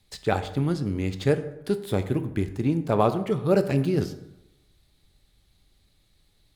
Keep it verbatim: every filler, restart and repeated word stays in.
چاشنہِ منٛز میچھر تہٕ ژۄکرُک بہترین توازن چُھ حیرت انگیز۔